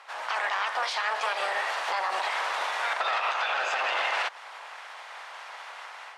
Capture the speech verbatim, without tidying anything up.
அவரோட ஆத்மா சாந்தி அடையும் நான் நம்புறேன்.